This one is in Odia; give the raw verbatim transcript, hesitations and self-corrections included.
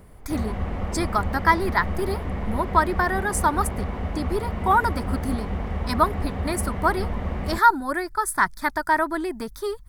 ଥିଲି ଯେ ଗତକାଲି ରାତିରେ ମୋ ପରିବାରର ସମସ୍ତେ ଟିଭିରେ କ'ଣ ଦେଖୁଥିଲେ ଏବଂ ଫିଟନେସ୍ ଉପରେ ଏହା ମୋର ଏକ ସାକ୍ଷାତକାର ବୋଲି ଦେଖି